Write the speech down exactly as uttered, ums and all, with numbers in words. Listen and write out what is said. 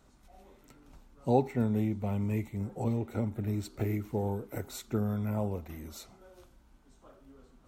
Alternately, by making oil companies pay for externalities.